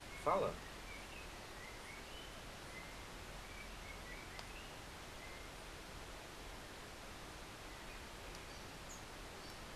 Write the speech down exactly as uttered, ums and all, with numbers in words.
Fala.